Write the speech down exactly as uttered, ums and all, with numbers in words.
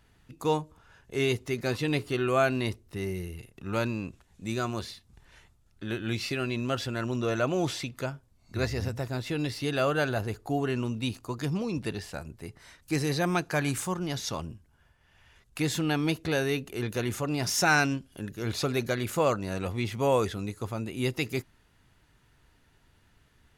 este, canciones que lo han, este, lo han, digamos, lo, lo hicieron inmerso en el mundo de la música, gracias a estas canciones, y él ahora las descubre en un disco que es muy interesante, que se llama California Sun, que es una mezcla de el California Sun, el, el Sol de California, de los Beach Boys, un disco fan de, y este que es